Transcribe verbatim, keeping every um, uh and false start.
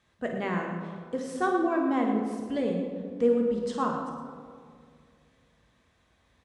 But now, if some more men would split, they would be taught.